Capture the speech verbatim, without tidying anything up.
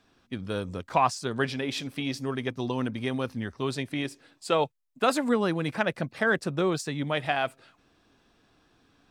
the, the costs of origination fees in order to get the loan to begin with and your closing fees. So it doesn't really, when you kind of compare it to those that you might have